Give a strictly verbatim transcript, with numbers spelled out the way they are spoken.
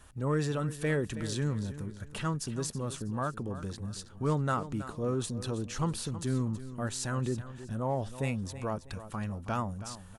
Nor is it unfair to presume that the accounts of this most remarkable business will not be closed until the trumps of doom are sounded and all things brought to final balance.